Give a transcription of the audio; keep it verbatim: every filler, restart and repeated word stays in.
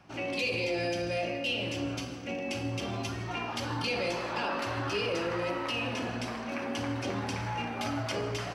Give it in. Give it up. Give it in.